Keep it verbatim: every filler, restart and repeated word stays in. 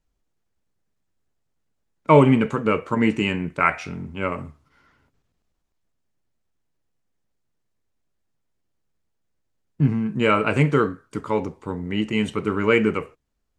Oh, you mean the Pr- the Promethean faction? Yeah. Mhm. Yeah, I think they're they're called the Prometheans, but they're related to the